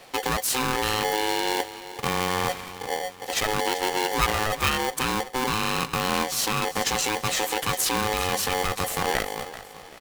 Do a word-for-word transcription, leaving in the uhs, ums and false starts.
Pacificazione,